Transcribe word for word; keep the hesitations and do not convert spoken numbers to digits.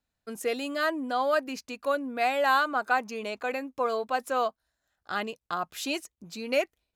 कौन्सेलिंगान नवो दिश्टिकोण मेळ्ळा म्हाका जिणेकडेन पळोवपाचो, आनी आपशींच जिणेंत